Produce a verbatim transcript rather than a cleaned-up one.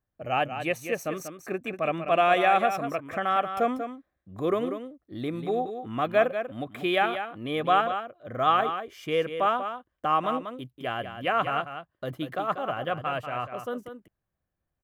राज्यस्य संस्कृतिपरम्परायाः संरक्षणार्थं गुरुङ्ग, लिम्बू, मगर, मुखिया, नेवार, राय, शेर्पा, तामाङ्ग इत्याद्याः अधिकाः राजभाषाः सन्ति।